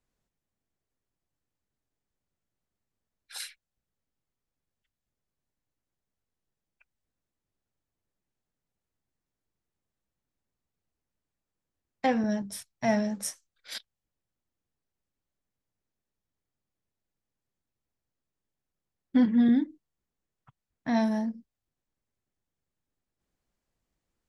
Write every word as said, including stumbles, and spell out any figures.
Evet, evet. Hı hı. Evet.